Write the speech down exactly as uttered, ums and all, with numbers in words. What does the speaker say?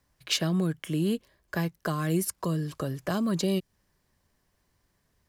रिक्षा म्हटली काय काळीज कलकलता म्हजें.